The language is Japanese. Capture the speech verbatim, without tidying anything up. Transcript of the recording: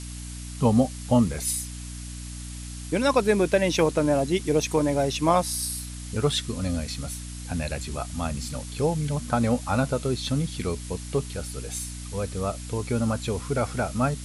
どうも、ポンです。世の中全部種にしよう種ラジ、よろしくお願いします。よろしくお願いします。種ラジは毎日の興味の種をあなたと一緒に拾うポッドキャストです。お相手は東京の街をふらふら毎